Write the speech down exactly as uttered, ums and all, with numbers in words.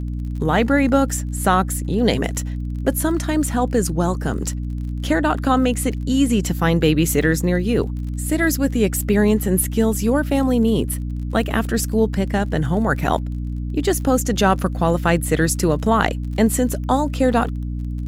Library books, socks, you name it. But sometimes help is welcomed. Care dot com makes it easy to find babysitters near you. Sitters with the experience and skills your family needs, like after-school pickup and homework help. You just post a job for qualified sitters to apply. And since all Care dot com